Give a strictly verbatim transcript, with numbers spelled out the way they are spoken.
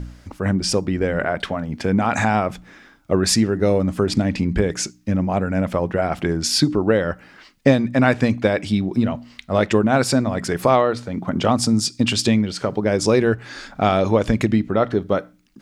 for him to still be there at twenty. To not have a receiver go in the first nineteen picks in a modern N F L draft is super rare. And and I think that he, you know, I like Jordan Addison. I like Zay Flowers. I think Quentin Johnston's interesting. There's a couple guys later uh, who I think could be productive. But